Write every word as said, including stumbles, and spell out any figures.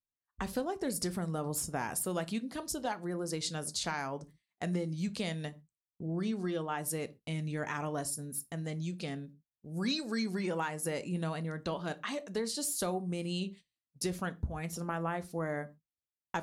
I feel like there's different levels to that. So like you can come to that realization as a child, and then you can re-realize it in your adolescence, and then you can re-re-realize it, you know, in your adulthood. I, there's just so many different points in my life where I've